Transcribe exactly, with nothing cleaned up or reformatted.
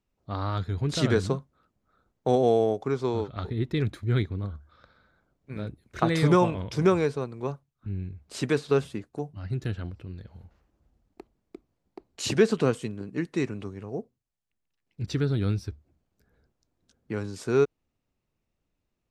아 그 혼자라면요? 집에서. 어어 아 그래서 아 그 뭐 일 대 일은 두 명이구나. 난 음. 아 두 플레이어가 명 두 어어 명이서 하는 거야? 음. 집에서도 할 수 있고? 아 힌트를 잘못 줬네요. 집에서도 할 수 있는 일 대 일 운동이라고? 음 집에서 연습. 연습.